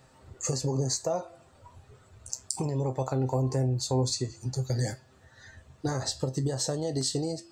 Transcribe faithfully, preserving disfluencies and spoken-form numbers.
Facebooknya stuck, ini merupakan konten solusi untuk kalian. Nah, seperti biasanya di sini